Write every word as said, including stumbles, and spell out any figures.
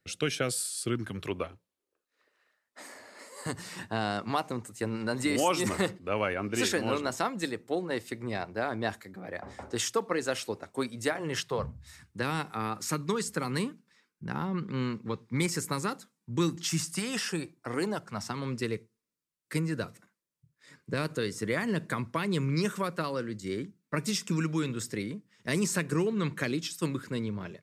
Что сейчас с рынком труда? Матом тут, я надеюсь... Можно? Давай, Андрей, Слушай, можно. ну на самом деле полная фигня, да, мягко говоря. То есть что произошло? Такой идеальный шторм. Да? С одной стороны, да, вот месяц назад был чистейший рынок, на самом деле, кандидата. Да, то есть реально компаниям не хватало людей, практически в любой индустрии, и они с огромным количеством их нанимали.